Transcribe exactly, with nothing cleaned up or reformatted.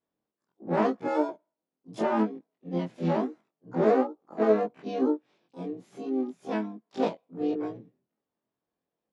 Walter John Nephew, Go Ko Pew, and Sin Siang Kiat Raymond.